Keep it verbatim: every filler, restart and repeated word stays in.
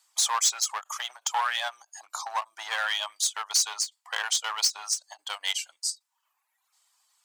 Sources were crematorium and columbarium services, prayer services, and donations.